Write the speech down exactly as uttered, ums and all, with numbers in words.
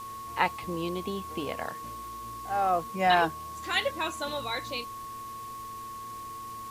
at community theater. Oh, yeah. It's kind of how some of our changes